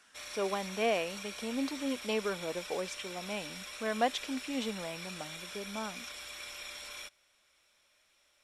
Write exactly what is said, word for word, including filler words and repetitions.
So one day they came into the neighborhood of Oyster-le-Main, where much confusion reigned among the good monks.